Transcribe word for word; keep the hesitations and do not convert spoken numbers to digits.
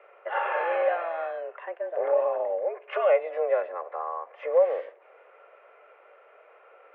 일 년 팔 개월 정도. 와, 엄청 애지중지하시나 보다. 지금